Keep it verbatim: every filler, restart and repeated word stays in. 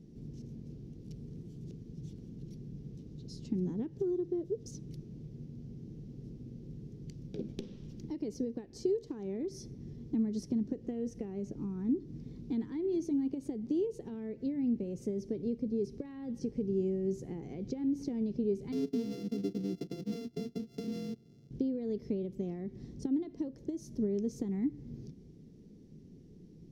Just trim that up a little bit. Oops. Okay, so we've got two tires, and we're just going to put those guys on. And I'm using, like I said, these are earring bases, but you could use brads, you could use a, a gemstone, you could use anything. Be really creative there. So I'm going to poke this through the center.